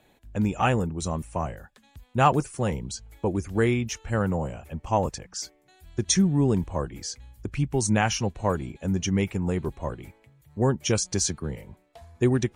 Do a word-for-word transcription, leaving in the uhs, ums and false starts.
and the island was on fire. Not with flames, but with rage, paranoia, and politics. The two ruling parties, the People's National Party and the Jamaican Labour Party, weren't just disagreeing. They were